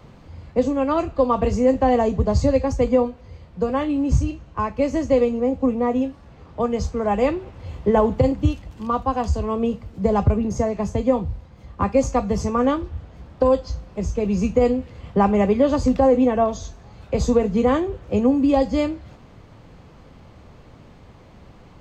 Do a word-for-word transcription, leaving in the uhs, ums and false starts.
És un honor, com a presidenta de la Diputació de Castelló, donar inici a aquest esdeveniment culinari on explorarem l'autèntic mapa gastronòmic de la província de Castelló. Aquest cap de setmana, tots els que visiten la meravellosa ciutat de Vinaròs es submergiran en un viatge